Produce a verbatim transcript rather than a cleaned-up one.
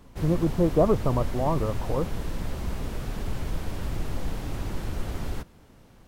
And it would take ever so much longer, of course.